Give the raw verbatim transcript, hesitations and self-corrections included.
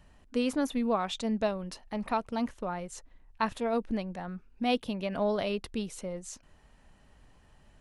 These must be washed and boned and cut lengthwise after opening them, making in all eight pieces.